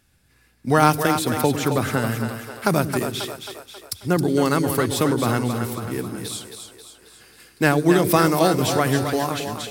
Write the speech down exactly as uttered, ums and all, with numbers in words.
where I think some folks are behind. How about this? Number one, I'm afraid some are behind on their forgiveness. Now, we're going to find all this right here in Colossians.